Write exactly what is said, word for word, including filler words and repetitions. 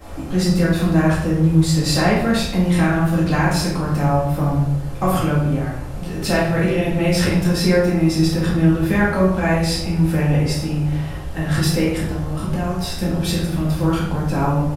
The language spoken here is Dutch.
Die presenteert vandaag de nieuwste cijfers en die gaan dan voor het laatste kwartaal van afgelopen jaar. Het cijfer waar iedereen het meest geïnteresseerd in is, is de gemiddelde verkoopprijs. In hoeverre is die uh, gestegen dan wel gedaald ten opzichte van het vorige kwartaal.